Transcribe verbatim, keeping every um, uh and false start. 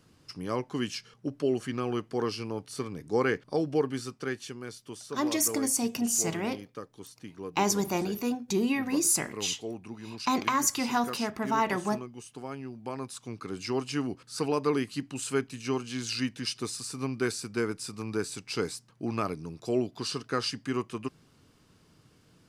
Mijalković u polufinalu je poražena od Crne Gore, a u borbi za treće mesto I'm just going to say consider it. As with anything, do your research and ask your healthcare provider what... Na gostovanju u Banatskom Karađorđevu savladali ekipu Sveti Đorđe iz Žitišta sa sedamdeset devet sedamdeset šest. U narednom kolu košarkaši Pirota